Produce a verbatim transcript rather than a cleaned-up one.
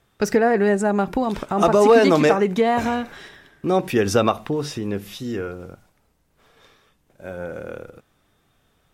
Parce que là, le Elsa Marpeau, en, en ah particulier, bah ouais, non, qui mais... parlait de guerre... Non, puis Elsa Marpeau, c'est une fille... Euh, euh,